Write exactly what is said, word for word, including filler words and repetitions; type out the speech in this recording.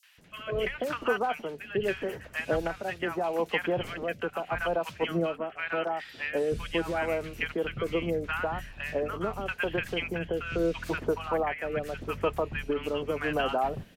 Ciężko zacząć. Tyle się naprawdę działo. Po pierwsze właśnie ta afera spodniowa, afera z podziałem pierwszego miejsca. No a przede wszystkim też sukces Polaka Jana Krzysztofa, brązowy medal.